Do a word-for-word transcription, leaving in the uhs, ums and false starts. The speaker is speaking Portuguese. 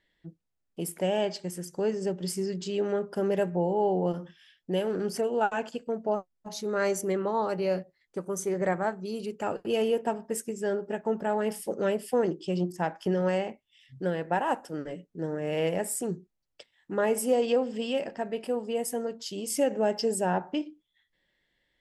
estética, essas coisas, eu preciso de uma câmera boa, né? Um celular que comporte mais memória, que eu consiga gravar vídeo e tal. E aí eu estava pesquisando para comprar um iPhone, um iPhone, que a gente sabe que não é, não é barato, né? Não é assim. Mas e aí eu vi, acabei que eu vi essa notícia do WhatsApp